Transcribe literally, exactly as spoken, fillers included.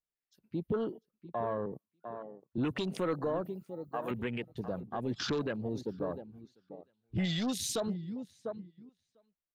So people are looking for a God. I will bring it to them. I will show them who's the God. He used some